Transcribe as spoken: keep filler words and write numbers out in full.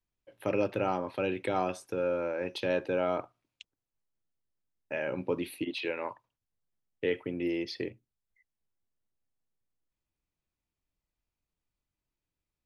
fare la trama, fare il cast, eccetera, è un po' difficile, no? E quindi sì.